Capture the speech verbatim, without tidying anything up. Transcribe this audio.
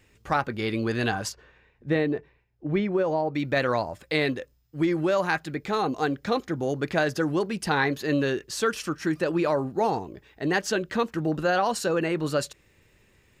propagating within us, then we will all be better off. And we will have to become uncomfortable because there will be times in the search for truth that we are wrong. And that's uncomfortable, but that also enables us to